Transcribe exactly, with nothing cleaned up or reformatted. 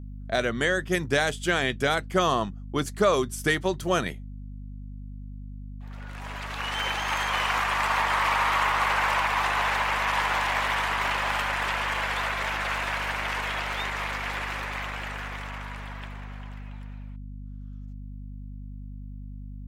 at American Giant dot com with code staple twenty.